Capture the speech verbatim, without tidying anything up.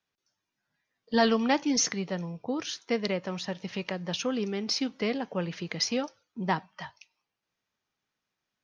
L'alumnat inscrit en un curs té dret a un certificat d'assoliment si obté la qualificació d'apte.